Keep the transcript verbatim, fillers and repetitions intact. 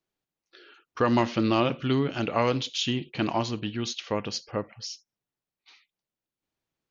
Bromophenol blue and orange G can also be used for this purpose.